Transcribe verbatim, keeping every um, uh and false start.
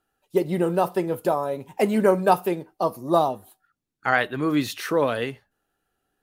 yet you know nothing of dying, and you know nothing of love. All right, the movie's Troy.